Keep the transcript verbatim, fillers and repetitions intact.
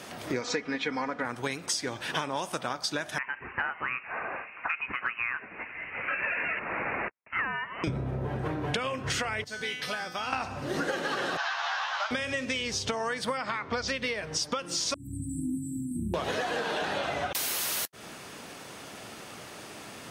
Your signature monogrammed winks, your unorthodox left hand. Don't try to be clever. The men in these stories were hapless idiots, but so...